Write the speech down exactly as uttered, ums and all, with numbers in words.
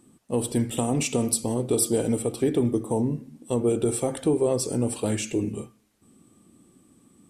Auf dem Plan stand zwar, dass wir eine Vertretung bekommen, aber de facto war es eine Freistunde.